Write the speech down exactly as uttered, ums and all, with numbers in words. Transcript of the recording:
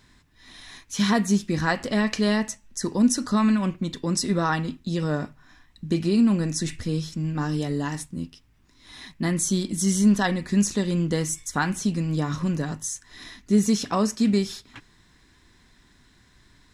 Sie hat sich bereit erklärt, zu uns zu kommen und mit uns über eine ihrer Begegnungen zu sprechen, Maria Lasnik. Nancy, Sie sind eine Künstlerin des zwanzigsten Jahrhunderts, die sich ausgiebig